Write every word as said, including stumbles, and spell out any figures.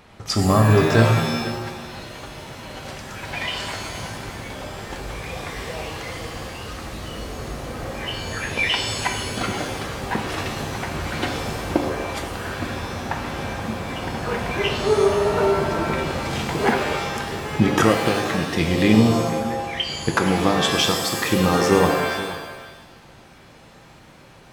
עצומה ביותר. נקרא פרק מתהילים, וכמובן שלושה פסוקים מהזוהר.